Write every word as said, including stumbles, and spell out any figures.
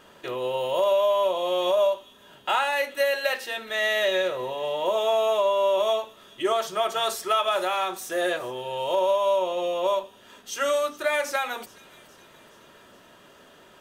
Ajde lećeme, još noćo slava dam se, šutra sa nam